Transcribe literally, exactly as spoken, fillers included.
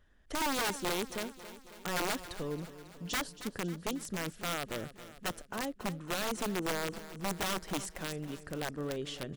Ten years later, I left home just to convince my father that I could rise in the world without his kindly collaboration.